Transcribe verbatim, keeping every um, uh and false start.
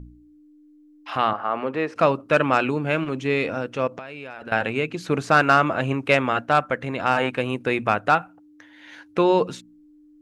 हाँ हाँ, मुझे इसका उत्तर मालूम है। मुझे अ, चौपाई याद आ रही है कि सुरसा नाम अहिन कै माता, पठिन आई कहीं तो ही बाता। तो